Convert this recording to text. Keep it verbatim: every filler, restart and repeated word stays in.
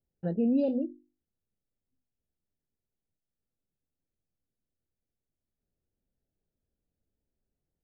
là thiên nhiên ý.